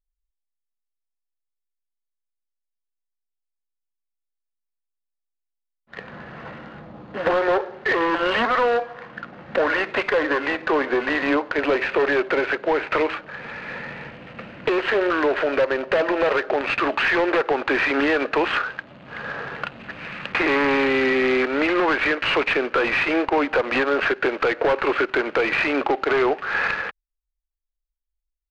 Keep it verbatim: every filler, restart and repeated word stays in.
Bueno, el libro Política y Delito y Delirio, que es la historia de tres secuestros, es en lo fundamental una reconstrucción de acontecimientos que en mil novecientos ochenta y cinco y también en setenta y cuatro, setenta y cinco creo,